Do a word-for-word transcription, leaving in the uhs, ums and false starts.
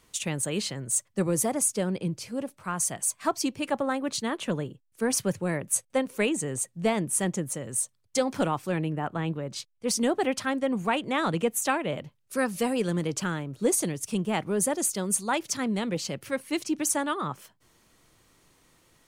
Translations. The Rosetta Stone intuitive process helps you pick up a language naturally, first with words, then phrases, then sentences. Don't put off learning that language. There's no better time than right now to get started. For a very limited time, listeners can get Rosetta Stone's lifetime membership for fifty percent off.